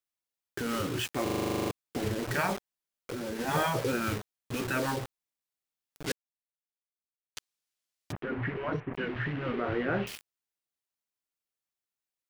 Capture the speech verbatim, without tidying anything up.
que je parle pour mon cas, euh, là, euh, notamment depuis moi, c'est depuis le mariage.